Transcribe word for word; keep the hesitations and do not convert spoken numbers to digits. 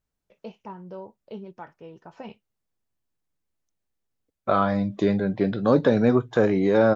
estando en el Parque del Café. Ah, entiendo, entiendo. No, y también me gustaría